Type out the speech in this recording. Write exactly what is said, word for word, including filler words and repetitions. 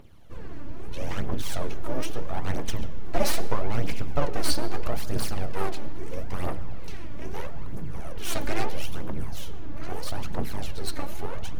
Realmente só de custo, agora que essa política de proteção da confidencialidade do segredos do documento, relação de confiança fiscal forte.